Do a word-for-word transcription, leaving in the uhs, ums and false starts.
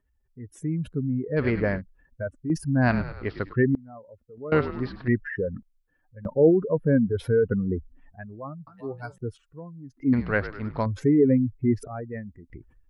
It seems to me evident that this man is a criminal of the worst description, an old offender certainly, and one who has the strongest interest in concealing his identity.